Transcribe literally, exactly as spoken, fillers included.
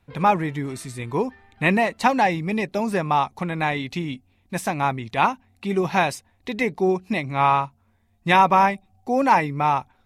ဓမ္မရေဒီယိုအစီအစဉ်ကိုနက်နက်၆နာရီမိနစ်သုံးဆယ်မှခုနှစ်နာရီအထိနှစ်၅မီတာ Kilohertz တစ်တစ်ကိုနှစ်ငါးညပိုင်း၉နာရီမှ